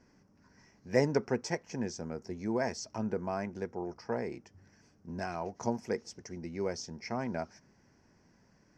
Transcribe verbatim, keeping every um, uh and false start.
Then the protectionism of the U S undermined liberal trade. Now conflicts between the U S and China